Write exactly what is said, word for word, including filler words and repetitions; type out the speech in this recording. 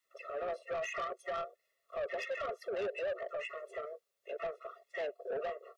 调料需要刷浆，好的是上次我也没有买到刷浆，没办法，在国外嘛，